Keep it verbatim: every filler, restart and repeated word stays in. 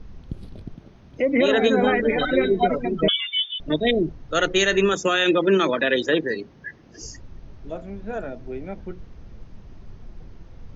तेह्र दिन तर तेह्र दिनमा सय अङ्क पनि नघटे रहेछ है फेरि लक्ष्मी सर भुइँमा फुट